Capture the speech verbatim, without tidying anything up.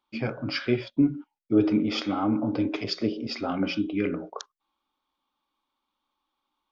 Bücher und Schriften über den Islam und den christlich-islamischen Dialog.